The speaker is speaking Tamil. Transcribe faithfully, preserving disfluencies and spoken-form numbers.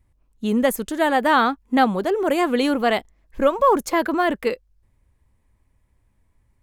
இந்த சுற்றுலால தான் நான் முதல் முறையா வெளியூர் வரேன். ரொம்ப உற்சாகமா இருக்கு.